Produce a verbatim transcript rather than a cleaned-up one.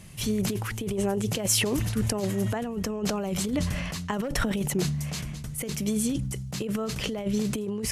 puis d'écouter les indications tout en vous baladant dans la ville à votre rythme. Cette visite évoque la vie des mousquetaires